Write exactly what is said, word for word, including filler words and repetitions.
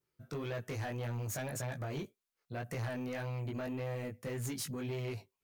satu latihan yang sangat-sangat baik, latihan yang di mana Terzic boleh